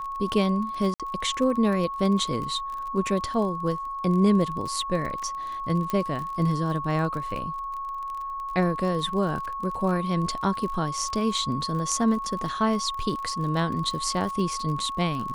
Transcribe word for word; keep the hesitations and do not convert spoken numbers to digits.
begin his extraordinary adventures, which are told with inimitable spirit and vigor in his autobiography. Arago's work required him to occupy stations on the summits of the highest peaks in the mountains of southeastern Spain,